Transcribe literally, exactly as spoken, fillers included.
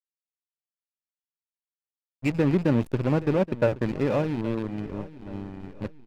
جدا جدا الاستخدامات دلوقتي بتاعت الاي اي